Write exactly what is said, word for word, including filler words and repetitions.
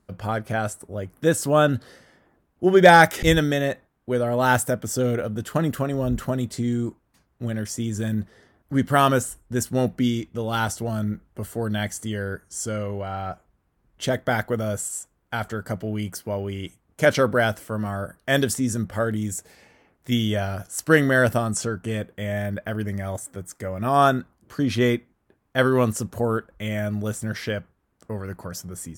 a podcast like this one. We'll be back in a minute with our last episode of the twenty twenty-one twenty-two winter season. We promise this won't be the last one before next year. So uh, check back with us after a couple weeks while we catch our breath from our end of season parties, the uh, spring marathon circuit, and everything else that's going on. Appreciate everyone's support and listenership over the course of the season.